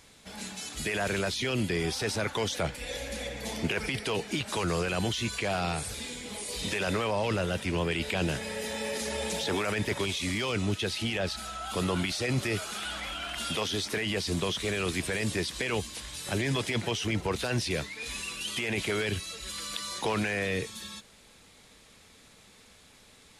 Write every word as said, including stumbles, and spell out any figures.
de la relación de César Costa, repito, ícono de la música de la nueva ola latinoamericana. Seguramente coincidió en muchas giras con Don Vicente, dos estrellas en dos géneros diferentes, pero al mismo tiempo su importancia tiene que ver con eh,